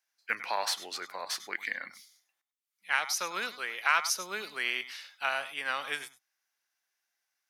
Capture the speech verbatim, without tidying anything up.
impossible as they possibly can. Absolutely, absolutely. Uh, you know, it,